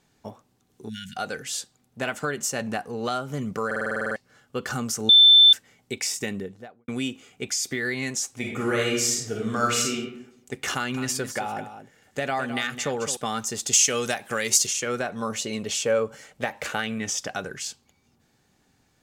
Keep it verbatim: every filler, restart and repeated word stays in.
love others. That I've heard it said that love and breath becomes love extended. That when we experience the grace, the mercy, the kindness of God, that our natural response is to show that grace, to show that mercy, and to show that kindness to others.